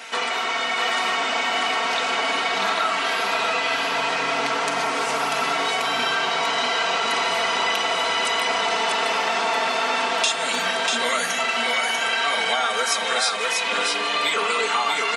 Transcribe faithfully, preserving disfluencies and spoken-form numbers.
That's impressive. That's impressive. We are really high.